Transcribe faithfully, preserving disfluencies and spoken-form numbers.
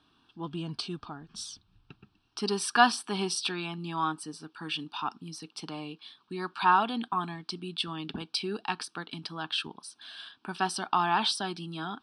will be in two parts. To discuss the history and nuances of Persian pop music today, we are proud and honored to be joined by two expert intellectuals, Professor Arash Saidinian